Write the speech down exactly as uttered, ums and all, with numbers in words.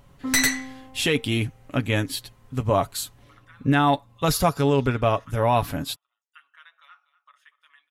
shaky against the Bucs. Now, let's talk a little bit about their offense.